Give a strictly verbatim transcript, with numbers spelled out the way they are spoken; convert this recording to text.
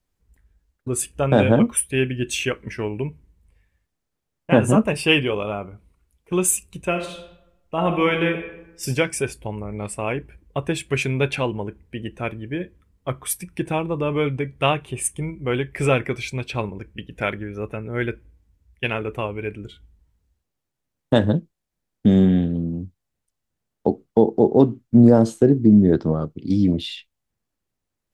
Klasikten Hı de hı. akustiğe bir geçiş yapmış oldum. Hı Yani hı. zaten şey diyorlar abi. Klasik gitar daha böyle sıcak ses tonlarına sahip. Ateş başında çalmalık bir gitar gibi. Akustik gitarda da böyle de- daha keskin, böyle kız arkadaşında çalmalık bir gitar gibi, zaten öyle genelde tabir edilir. Hı hı. Hmm. O, o, o, o nüansları bilmiyordum abi. İyiymiş.